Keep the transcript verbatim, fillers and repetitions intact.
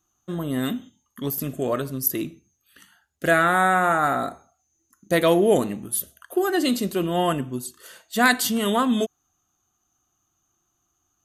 da manhã, ou cinco horas, não sei, pra pegar o ônibus. Quando a gente entrou no ônibus, já tinha uma